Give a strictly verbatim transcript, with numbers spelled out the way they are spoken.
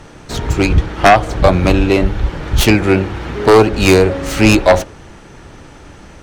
treat half a million children per year free of